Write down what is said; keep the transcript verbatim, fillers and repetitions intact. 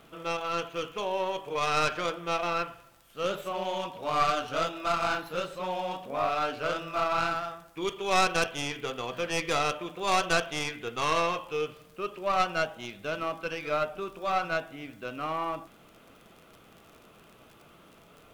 marins, ce sont trois jeunes marins. Ce sont trois jeunes marins, ce sont trois jeunes marins. Tous trois natifs de Nantes, les gars, tous trois natifs de Nantes. Tous trois natifs de Nantes, les gars, tous trois natifs de Nantes.